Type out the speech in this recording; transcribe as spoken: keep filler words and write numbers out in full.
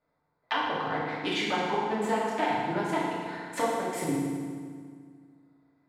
Apple Card issued by Goldman Sachs Bank, U S A, Salt Lake City.